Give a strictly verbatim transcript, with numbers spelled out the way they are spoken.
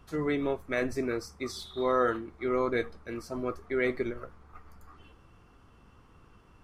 The rim of Manzinus is worn, eroded, and somewhat irregular.